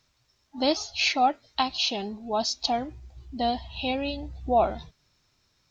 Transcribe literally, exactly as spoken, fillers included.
This short action was termed the Herring War.